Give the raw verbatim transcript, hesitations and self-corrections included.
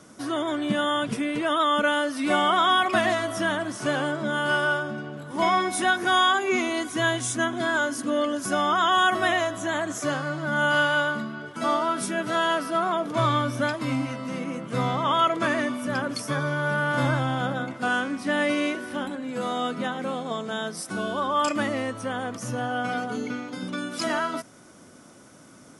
دنیا که یار از یار بترسه، غنچه‌های تشنه از گلزار بترسه، عاشق از آوازه دیدار بترسه، پنجه خلیاگران از تار بترسه.